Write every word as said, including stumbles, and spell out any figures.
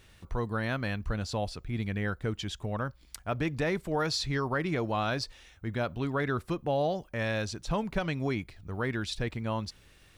program and Prentice Allsup Heating and Air Coach's Corner. A big day for us here radio-wise. We've got Blue Raider football as it's homecoming week. The Raiders taking on